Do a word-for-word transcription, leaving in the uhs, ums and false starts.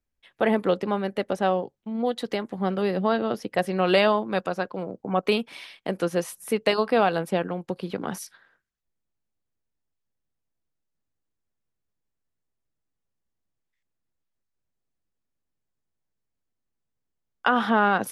Por ejemplo, últimamente he pasado mucho tiempo jugando videojuegos y casi no leo, me pasa como, como a ti, entonces sí tengo que balancearlo un poquillo más. Ajá,